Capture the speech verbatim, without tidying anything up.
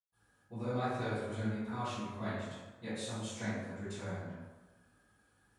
Although my thirst was only partially quenched, yet some strength had returned.